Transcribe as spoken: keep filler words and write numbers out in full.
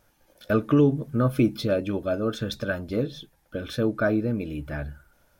El club no fitxa jugadors estrangers pel seu caire militar.